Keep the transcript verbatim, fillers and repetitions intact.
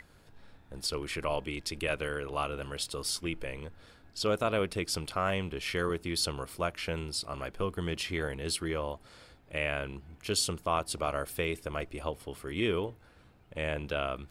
And so we should all be together. A lot of them are still sleeping. So I thought I would take some time to share with you some reflections on my pilgrimage here in Israel and just some thoughts about our faith that might be helpful for you. And um,